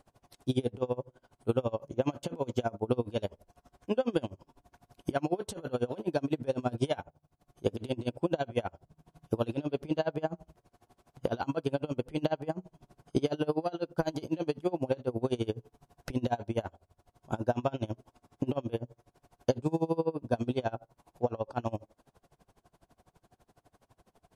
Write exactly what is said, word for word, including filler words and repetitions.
yedo do yama chego jabulo gele ndombe yama wote do yoni gamli bel magia yakidende kunda biya ko legino be pinda biya yalla amba ginga do be pinda biya yalla wal kanje ndombe jomo yelde woye pinda biya magambane ndombe edu gamblia wala kanu